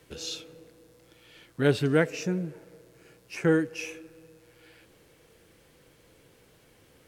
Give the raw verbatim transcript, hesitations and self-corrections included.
Resurrection Church